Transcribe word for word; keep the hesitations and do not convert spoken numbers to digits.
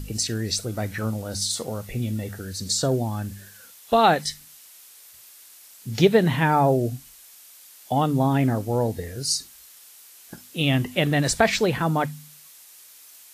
taken seriously by journalists or opinion makers and so on. But given how online our world is, and and then especially how much